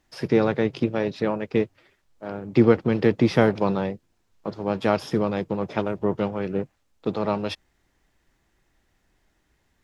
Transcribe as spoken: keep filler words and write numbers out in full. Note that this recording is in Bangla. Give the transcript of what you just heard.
সিটি এলাকায় কি হয় যে অনেকে ডিপার্টমেন্টের টি শার্ট বানায় অথবা জার্সি বানায় কোনো খেলার প্রোগ্রাম হইলে। তো ধরো আমরা